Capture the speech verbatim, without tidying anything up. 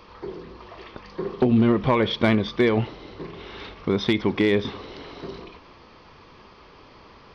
all mirror polished stainless steel with the Seator gears.